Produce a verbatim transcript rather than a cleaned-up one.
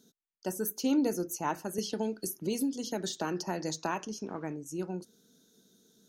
Das System der Sozialversicherung ist wesentlicher Bestandteil der staatlichen Organisierung.